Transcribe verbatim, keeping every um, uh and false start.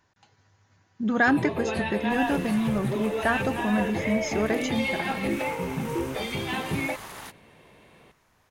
Durante questo periodo veniva utilizzato come difensore centrale.